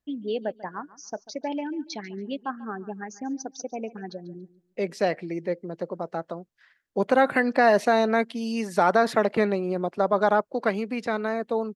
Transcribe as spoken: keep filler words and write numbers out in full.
तो ये बता, सबसे पहले हम जाएंगे कहाँ? यहाँ से हम सबसे पहले कहाँ जाएंगे? एग्जैक्टली exactly, देख मैं तेरे को बताता हूँ। उत्तराखंड का ऐसा है ना कि ज्यादा सड़कें नहीं है, मतलब अगर आपको कहीं भी जाना है तो उन